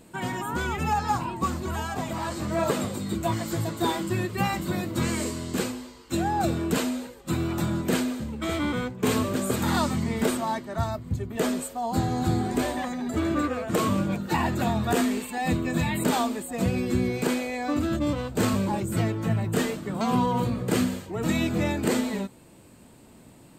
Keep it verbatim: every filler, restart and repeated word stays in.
To be on his phone. That don't matter, he said, cause it's all the same. I said, can I take you home where we can be?